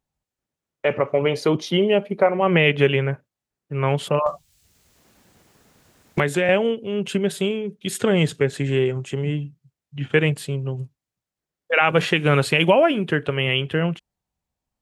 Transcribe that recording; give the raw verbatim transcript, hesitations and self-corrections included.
É pra convencer o time a ficar numa média ali, né? E não só. Mas é um, um time assim estranho esse P S G. É um time diferente, sim. Não esperava chegando assim. É igual a Inter também. A Inter é um time